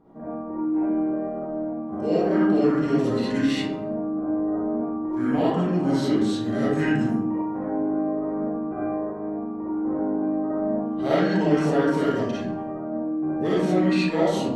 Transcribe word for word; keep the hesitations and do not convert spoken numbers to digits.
All your body authentication. Remarkable results in every group. Highly qualified faculty. Well-furnished classroom.